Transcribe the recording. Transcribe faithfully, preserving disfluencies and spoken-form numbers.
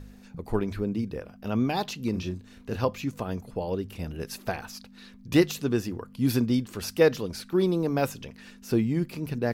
according to Indeed data, and a matching engine that helps you find quality candidates fast. Ditch the busy work. Use Indeed for scheduling, screening, and messaging so you can connect